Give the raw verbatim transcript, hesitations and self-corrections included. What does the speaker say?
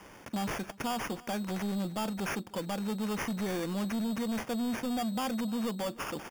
naszych czasów, tak, bo żyjemy bardzo szybko, bardzo dużo się dzieje, młodzi ludzie nastawieni są na bardzo dużo bodźców.